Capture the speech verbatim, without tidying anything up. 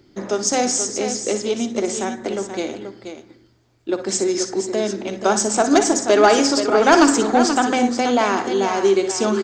Entonces, es, es bien interesante lo que, lo que se discute en, en todas esas mesas, pero hay esos programas y justamente la, la dirección